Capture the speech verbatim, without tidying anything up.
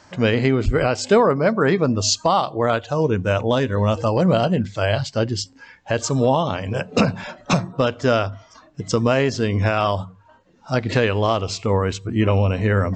to me. He was very, I still remember even the spot where I told him that later when I thought, wait a minute, I didn't fast. I just had some wine. But uh, it's amazing how I can tell you a lot of stories, but you don't want to hear them.